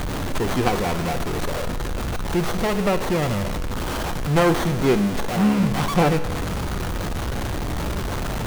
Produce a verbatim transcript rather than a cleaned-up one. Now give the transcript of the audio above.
Okay, she has gotten back to her side. Did she talk about Tiana? No, she didn't. Um,